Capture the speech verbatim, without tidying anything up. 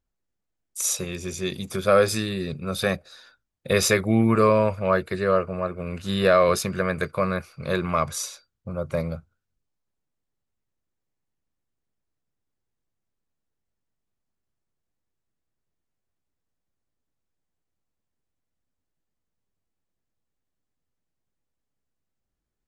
Sí, sí, sí. Y tú sabes si, no sé, es seguro o hay que llevar como algún guía o simplemente con el, el Maps uno tenga.